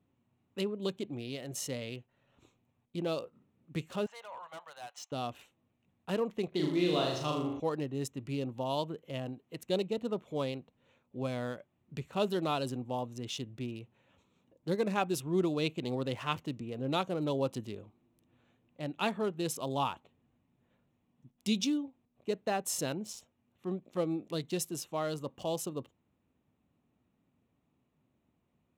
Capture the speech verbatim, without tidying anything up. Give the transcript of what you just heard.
They would look at me and say, you know, because they don't remember that stuff, I don't think they realize how important it is to be involved, and it's gonna get to the point where because they're not as involved as they should be, they're gonna have this rude awakening where they have to be, and they're not gonna know what to do. And I heard this a lot. Did you get that sense from from like just as far as the pulse of the